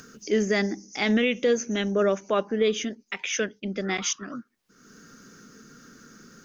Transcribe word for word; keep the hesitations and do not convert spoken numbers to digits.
is an emeritus member of Population Action International.